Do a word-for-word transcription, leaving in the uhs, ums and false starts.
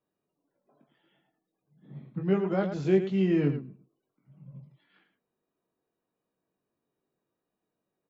Em primeiro lugar, dizer que